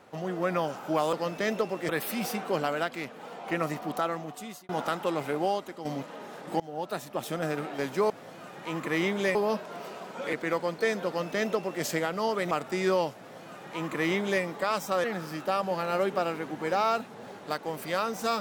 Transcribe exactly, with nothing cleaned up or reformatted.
Muy bueno, jugador contento porque físicos, la verdad que, que nos disputaron muchísimo, tanto los rebotes como, como otras situaciones del, del juego. Increíble, eh, pero contento, contento porque se ganó, venía un partido increíble en casa, necesitábamos ganar hoy para recuperar la confianza.